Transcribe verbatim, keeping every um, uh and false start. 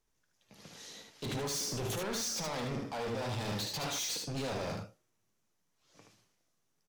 It was the first time either had touched the other.